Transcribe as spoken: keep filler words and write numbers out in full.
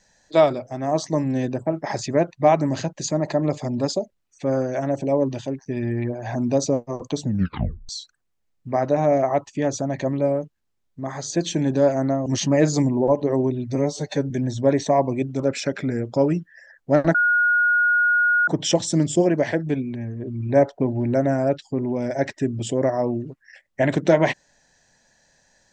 لا لا، انا اصلا دخلت حاسبات بعد ما خدت سنه كامله في هندسه. فانا في الاول دخلت هندسه قسم ميكانيكس، بعدها قعدت فيها سنه كامله. ما حسيتش ان ده، انا مش مائز من الوضع، والدراسه كانت بالنسبه لي صعبه جدا ده بشكل قوي. وانا كنت شخص من صغري بحب ال- اللابتوب، واللي انا ادخل واكتب بسرعه و... يعني كنت